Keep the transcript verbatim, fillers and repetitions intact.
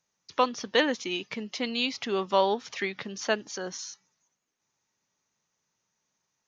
Responsibility continues to evolve through consensus.